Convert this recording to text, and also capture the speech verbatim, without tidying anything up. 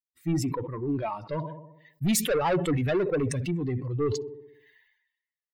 fisico prolungato, visto l'alto livello qualitativo dei prodotti.